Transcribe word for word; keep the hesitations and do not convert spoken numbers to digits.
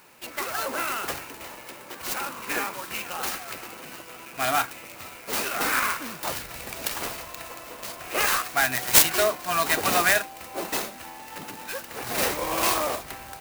มาแล้วป่ะvale, necesito, por lo que puedo ver,